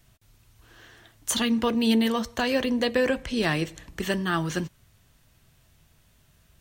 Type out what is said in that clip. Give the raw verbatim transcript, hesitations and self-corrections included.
Tra'n bod ni yn aelodau o'r Undeb Ewropeaidd, bydd y nawdd yn